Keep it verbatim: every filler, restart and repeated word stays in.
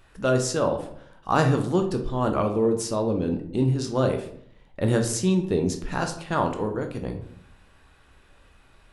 thyself, I have looked upon our Lord Solomon in his life, and have seen things past count or reckoning.